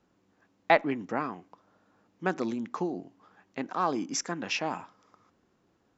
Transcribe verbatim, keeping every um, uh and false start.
Edwin Brown Magdalene Khoo and Ali Iskandar Shah